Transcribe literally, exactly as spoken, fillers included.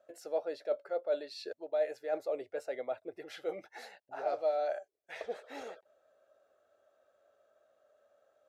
letzte Woche, ich glaube körperlich, wobei es, wir haben es auch nicht besser gemacht mit dem Schwimmen, ja. aber